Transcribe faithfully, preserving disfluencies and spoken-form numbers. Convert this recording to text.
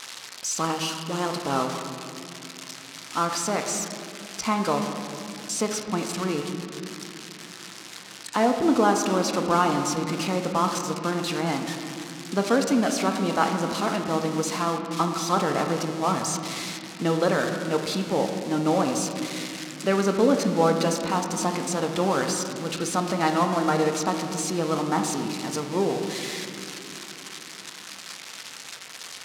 slash wildbow. Arc six, Tangle, six point three. I opened the glass doors for Brian so he could carry the boxes of furniture in. The first thing that struck me about his apartment building was how uncluttered everything was. No litter, no people, no noise. There was a bulletin board just past the second set of doors, which was something I normally might have expected to see a little messy, as a rule.